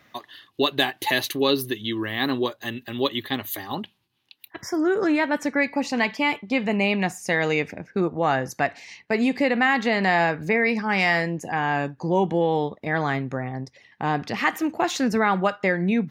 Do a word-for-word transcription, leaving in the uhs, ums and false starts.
what that test was that you ran and what and, and what you kind of found? Absolutely. Yeah, that's a great question. I can't give the name necessarily of, of who it was, but but you could imagine a very high-end uh, global airline brand um, had some questions around what their new